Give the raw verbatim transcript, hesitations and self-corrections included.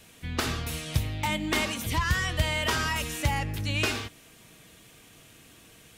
And maybe it's time that I accept it.